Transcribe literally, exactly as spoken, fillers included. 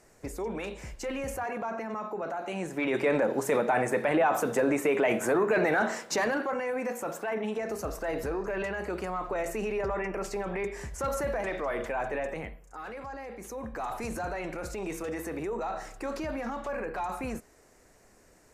Episode में। चलिए सारी बातें हम आपको बताते हैं इस वीडियो के अंदर। उसे बताने से पहले आप सब जल्दी से एक लाइक जरूर कर देना। चैनल पर नए अभी तक सब्सक्राइब नहीं किया तो सब्सक्राइब जरूर कर लेना, क्योंकि हम आपको ऐसी ही रियल और इंटरेस्टिंग अपडेट सबसे पहले प्रोवाइड कराते रहते हैं। आने वाला एपिसोड काफी ज्यादा इंटरेस्टिंग इस वजह से भी होगा क्योंकि अब यहाँ पर काफी